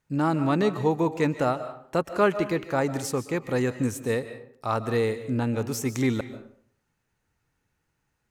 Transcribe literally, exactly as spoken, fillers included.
ನಾನ್ ಮನೆಗ್ ಹೋಗೋಕ್ಕೇಂತ ತತ್ಕಾಲ್ ಟಿಕೆಟ್ ಕಾಯ್ದಿರ್ಸೋಕೆ ಪ್ರಯತ್ನಿಸ್ದೆ, ಆದ್ರೆ ನಂಗದು ಸಿಗ್ಲಿಲ್ಲ.